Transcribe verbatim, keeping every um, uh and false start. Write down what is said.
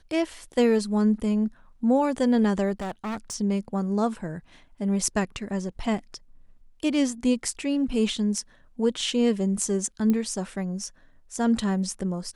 If there is one thing more than another that ought to make one love her and respect her as a pet, it is the extreme patience which she evinces under sufferings sometimes the most